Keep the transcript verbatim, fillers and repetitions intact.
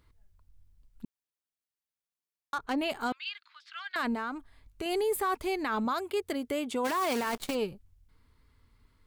અને અમીર ખુસરોના નામ તેની સાથે નામાંકિત રીતે જોડાયેલા છે.